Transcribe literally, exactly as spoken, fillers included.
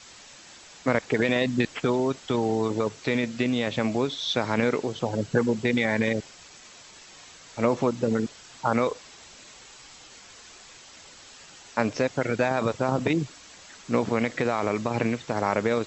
مركبين عدة صوت وظابطين الدنيا، عشان بص هنرقص وهنخربوا الدنيا هناك. هنقف قدام ال... هنق... هنسافر دهب يا صاحبي. نقف هناك كده على البحر، نفتح العربية